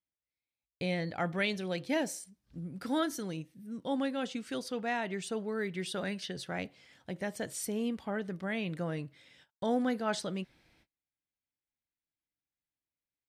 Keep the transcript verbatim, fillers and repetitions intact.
And our brains are like, yes, constantly. Oh my gosh, you feel so bad. You're so worried. You're so anxious, right? Like that's that same part of the brain going, oh my gosh, let me